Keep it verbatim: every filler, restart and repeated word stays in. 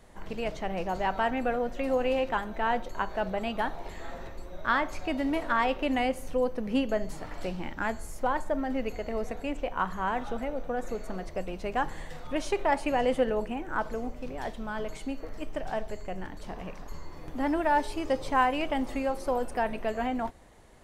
के लिए अच्छा रहेगा। व्यापार में बढ़ोतरी हो रही है, कामकाज आपका बनेगा। आज के दिन में आय के नए स्रोत भी बन सकते हैं। आज स्वास्थ्य संबंधी दिक्कतें हो सकती हैं, इसलिए आहार जो है वो थोड़ा सोच समझ कर लीजिएगा। वृश्चिक राशि वाले जो लोग हैं, आप लोगों के लिए आज माँ लक्ष्मी को इत्र अर्पित करना अच्छा रहेगा। धनु राशि, the chariot and three of swords card निकल रहा है।